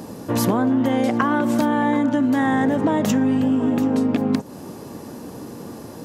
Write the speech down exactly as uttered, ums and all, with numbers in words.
One day I'll find the man of my dreams.